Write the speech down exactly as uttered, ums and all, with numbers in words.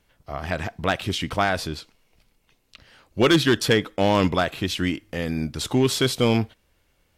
uh, had Black history classes. What is your take on Black history in the school system